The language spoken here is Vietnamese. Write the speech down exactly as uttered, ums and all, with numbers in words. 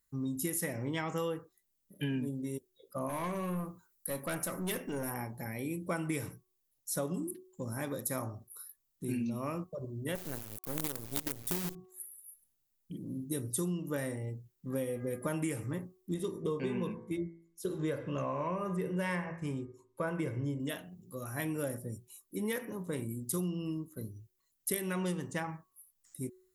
mình chia sẻ với nhau thôi. Ừ. Mình thì có cái quan trọng nhất là cái quan điểm sống của hai vợ chồng thì ừ. nó cần nhất là có nhiều cái điểm chung, điểm chung về về về quan điểm ấy. Ví dụ đối với ừ. một cái sự việc nó diễn ra thì quan điểm nhìn nhận của hai người phải ít nhất nó phải chung, phải trên năm mươi phần trăm thì